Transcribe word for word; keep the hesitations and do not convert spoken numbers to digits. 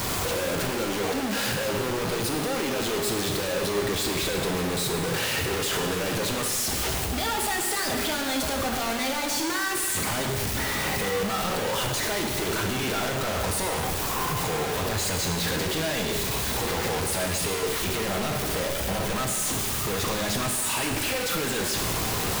えー、とにかく今日も、えー、このまたいつも通りラジオを通じてお届けしていきたいと思いますので、よろしくお願いいたします。ではさっさん、今日の一言お願いします。はい、えー、まああとはちかいっていう限りがあるからこそ、こう私たちにしかできないことをお伝えしていければなって思ってます。よろしくお願いします。はい、キャッチプレゼント